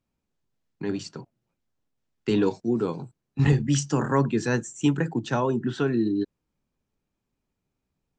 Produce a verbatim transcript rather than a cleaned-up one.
No he visto. Te lo juro. No he visto Rocky, o sea, siempre he escuchado incluso el...